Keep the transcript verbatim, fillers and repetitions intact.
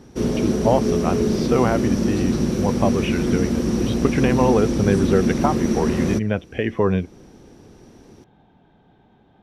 which is awesome. I'm so happy to see more publishers doing this. You just put your name on a list and they reserved a copy for you. You didn't even have to pay for it.